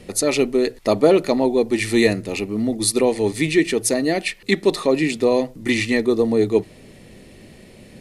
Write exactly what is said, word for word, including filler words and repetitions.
żeby tabelka mogła być wyjęta, żebym mógł zdrowo widzieć, oceniać i podchodzić do bliźniego, do mojego